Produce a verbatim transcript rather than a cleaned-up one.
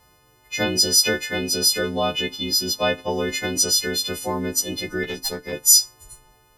Transistor transistor logic uses bipolar transistors to form its integrated circuits.